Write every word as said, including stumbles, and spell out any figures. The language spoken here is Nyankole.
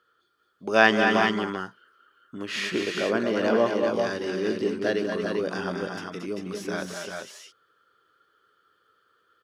bwanyuma mushusha ekaba nerabaho yareeba egyo entare aha muti eri omu musaasi.